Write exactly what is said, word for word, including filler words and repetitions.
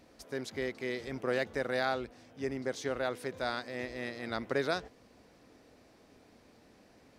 Temps que, que en projecte real i en inversió real feta en, en l'empresa.